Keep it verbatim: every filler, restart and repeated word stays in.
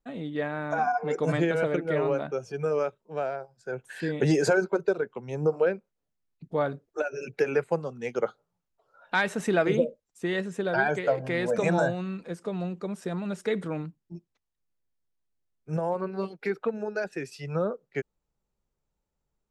y ya ah, me comentas a ver qué onda. Si no va, va a ser. Sí. Oye, ¿sabes cuál te recomiendo, buen? ¿Cuál? La del teléfono negro. Ah, esa sí la vi. Sí, esa sí la vi, ah, que, que es como un, es como un, ¿cómo se llama? Un escape room. No, no, no, que es como un asesino que